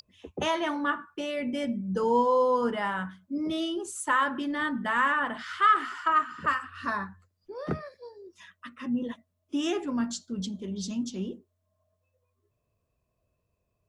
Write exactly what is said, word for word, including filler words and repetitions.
Ela é uma perdedora, nem sabe nadar. Ha, ha, ha, ha. Hum, a Camila teve uma atitude inteligente aí?